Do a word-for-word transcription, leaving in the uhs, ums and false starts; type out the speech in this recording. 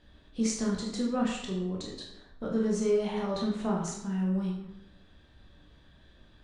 He started to rush toward it, but the vizier held him fast by a wing.